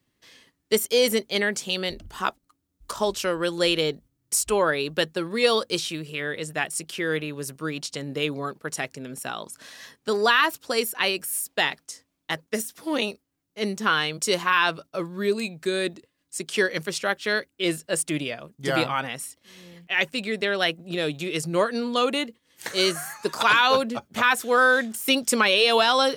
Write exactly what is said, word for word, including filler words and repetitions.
This is an entertainment, pop culture related story, but the real issue here is that security was breached and they weren't protecting themselves. The last place I expect at this point in time to have a really good secure infrastructure is a studio, to yeah. be honest. Mm. I figured they're like, you know, you, is Norton loaded? Is the cloud password synced to my A O L